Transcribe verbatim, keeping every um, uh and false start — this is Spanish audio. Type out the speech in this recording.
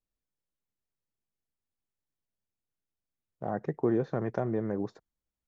Ah, qué curioso, a mí también me gusta.